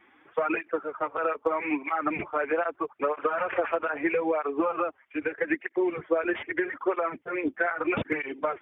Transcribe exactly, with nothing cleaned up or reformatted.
سوالي څه خبره کوم ما د مخابراتو د وزارت څخه د هیله ورزوله چې د کجکي په ولسوالۍ کې بالکل هم کار نه کوي بس